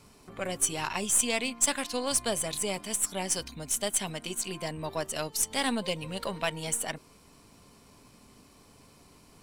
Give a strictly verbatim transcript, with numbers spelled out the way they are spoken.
კორპორაცია აისიარი საქართველოს ბაზარზე ათას ცხრაას ოთხმოცდათვრამეტი წლიდან მოღვაწეობს და რამოდენიმე კომპანიას წარმოადგენს.